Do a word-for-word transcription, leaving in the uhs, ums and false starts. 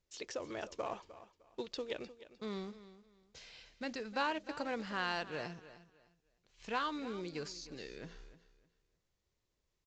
liksom, med att vara otrogen. Mm. Men du, varför kommer de här fram just nu?